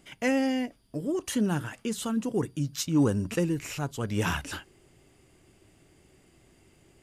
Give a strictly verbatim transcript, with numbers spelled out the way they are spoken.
eh go thinaga e swanetse gore e tšewe ntle le hlatswa diatla